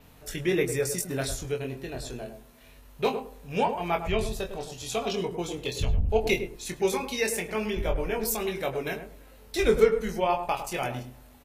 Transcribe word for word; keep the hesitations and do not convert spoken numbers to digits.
attribuer l'exercice de la souveraineté nationale. Donc, moi, en m'appuyant sur cette constitution, je me pose une question. Ok, supposons qu'il y ait cinquante mille Gabonais ou cent mille Gabonais qui ne veulent plus voir partir Ali.